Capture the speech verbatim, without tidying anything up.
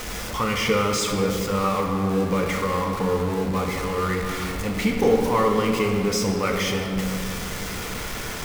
punish us with uh, a rule by Trump or a rule by Hillary. And people are linking this election